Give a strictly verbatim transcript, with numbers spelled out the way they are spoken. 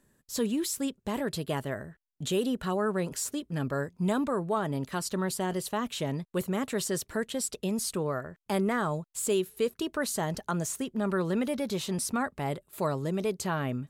so you sleep better together. J D Power ranks Sleep Number number one in customer satisfaction with mattresses purchased in-store. And now, save fifty percent on the Sleep Number Limited Edition Smart Bed for a limited time.